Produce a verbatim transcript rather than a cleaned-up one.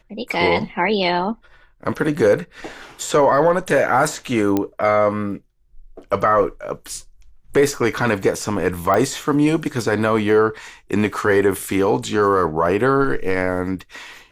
Pretty good. Cool. How are you? I'm pretty good. So I wanted to ask you um, about uh, s- basically kind of get some advice from you because I know you're in the creative field. You're a writer and